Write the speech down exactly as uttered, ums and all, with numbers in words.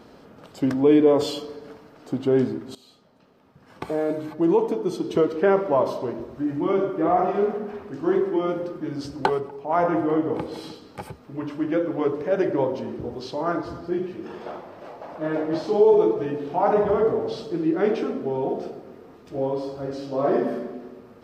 to lead us to Jesus. And we looked at this at church camp last week. The word guardian, the Greek word is the word paidagogos, from which we get the word pedagogy, or the science of teaching. And we saw that the paidagogos in the ancient world was a slave